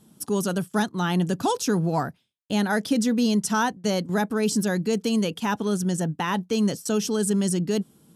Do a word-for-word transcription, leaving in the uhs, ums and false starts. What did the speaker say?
Schools are the front line of the culture war. And our kids are being taught that reparations are a good thing, that capitalism is a bad thing, that socialism is a good